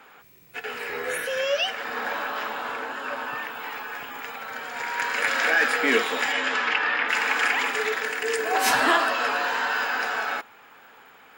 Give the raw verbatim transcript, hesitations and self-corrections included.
That's beautiful.